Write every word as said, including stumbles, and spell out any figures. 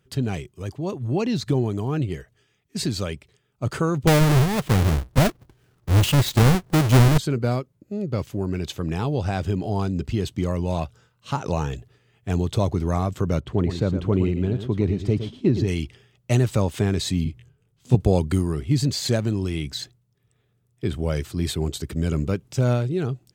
tonight? Like, what what is going on here? This is like a curveball and a half over. But will she still will join us in about, about four minutes from now. We'll have him on the P S B R Law hotline, and we'll talk with Rob for about twenty-seven, twenty-eight minutes. We'll get his take. He is a N F L fantasy football guru. He's in seven leagues. His wife, Lisa, wants to commit him, but, uh, you know,